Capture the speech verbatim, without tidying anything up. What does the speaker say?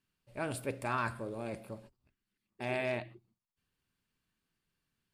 è uno spettacolo, ecco. Eh,